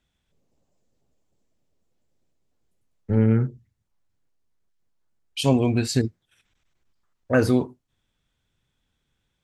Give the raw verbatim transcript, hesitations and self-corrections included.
Mhm. Schon so ein bisschen. Also